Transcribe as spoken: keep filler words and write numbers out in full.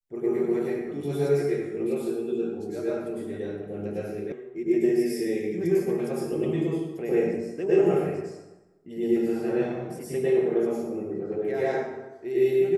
Porque, por ejemplo, tú sabes que los primeros segundos de publicidad son los que ya totalmente hacen y te dice, ¿tienes problemas económicos? Frenes, de una frenes. Y entonces, a ver, si tengo problemas económicos, ¿qué hago? Eh,